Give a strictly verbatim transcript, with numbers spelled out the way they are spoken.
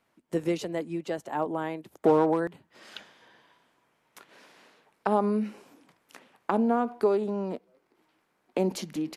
the vision that you just outlined forward? Um, I'm not going into detail